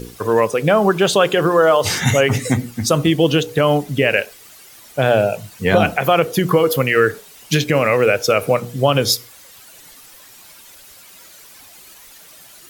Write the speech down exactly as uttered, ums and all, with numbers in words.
Everywhere else, like, no, we're just like everywhere else. Like some people just don't get it. Uh, yeah. But I thought of two quotes when you were just going over that stuff. One, one is